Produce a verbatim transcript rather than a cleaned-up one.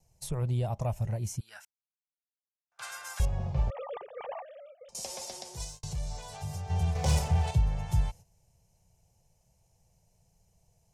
السعودية أطراف الرئيسية.